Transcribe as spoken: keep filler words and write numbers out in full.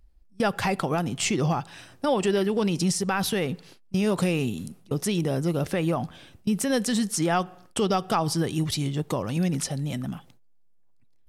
要开口让你去的话，那我觉得如果你已经十八岁，你又可以有自己的这个费用，你真的就是只要做到告知的义务其实就够了，因为你成年了嘛。